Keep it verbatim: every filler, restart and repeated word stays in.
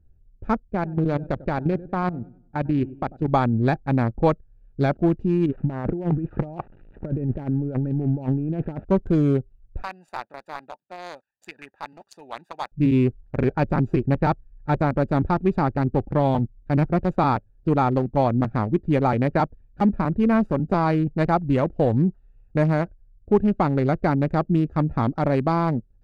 พรรคการเมืองกับการเลือกตั้งอดีตปัจจุบันและอนาคตและผู้ที่มาร่วมวิเคราะห์ประเด็นการเมืองในมุมมองนี้นะครับก็คือท่านศาสตราจารย์ดร.สิริพันธ์นกสวนสวัสดีหรืออาจารย์ศิษย์นะครับอาจารย์ประจำภาควิชาการปกครองคณะรัฐศาสตร์จุฬาลงกรณ์มหาวิทยาลัยนะครับคำถามที่น่าสนใจนะครับเดี๋ยวผมนะฮะพูดให้ฟังเลยละกันนะครับมีคำถามอะไรบ้าง